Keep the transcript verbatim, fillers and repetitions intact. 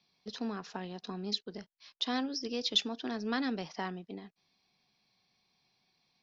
تو موفقیت آمیز بوده. چند روز دیگه چشماتون از منم بهتر میبینن.